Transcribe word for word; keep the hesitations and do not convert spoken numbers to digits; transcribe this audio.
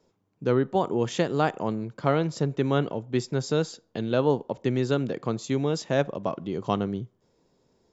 the report will shed light on current sentiment of businesses and level of optimism that consumers have about the economy